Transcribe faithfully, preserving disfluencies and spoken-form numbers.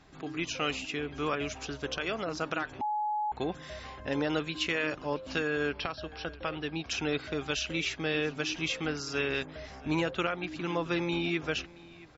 Publiczność była już przyzwyczajona, zabrakło. Mianowicie od czasów przedpandemicznych weszliśmy, weszliśmy z miniaturami filmowymi, weszliśmy